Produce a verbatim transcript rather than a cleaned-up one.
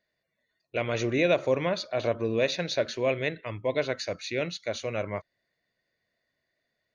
La majoria de formes es reprodueixen sexualment amb poques excepcions que són hermafrodites.